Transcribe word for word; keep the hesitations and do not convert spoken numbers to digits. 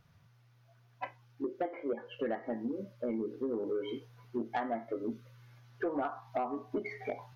Le patriarche de la famille est le zoologiste et anatomiste Thomas Henry Huxley.